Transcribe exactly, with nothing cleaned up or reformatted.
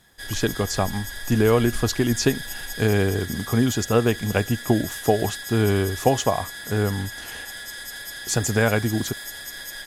specielt godt sammen. De laver lidt forskellige ting. Øh, Cornelius er stadigvæk en rigtig god forrest, øh, forsvar. Øh, Santander er rigtig god til